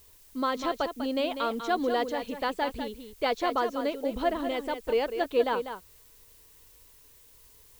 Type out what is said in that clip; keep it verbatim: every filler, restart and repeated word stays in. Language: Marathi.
माझ्या पत्नीने आमच्या मुलाच्या हितासाठी त्याच्या बाजूने उभं राहण्याचा प्रयत्न केला.